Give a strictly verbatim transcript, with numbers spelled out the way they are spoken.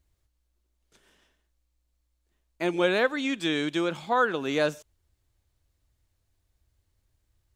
And whatever you do, do it heartily as